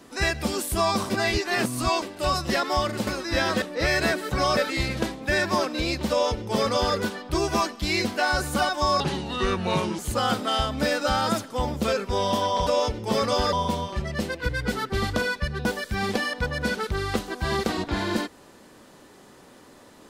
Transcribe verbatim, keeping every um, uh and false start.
De tus ojos y de sotos de amor, eres flor de bonito color, tu boquita sabor de manzana me das con fervor, color.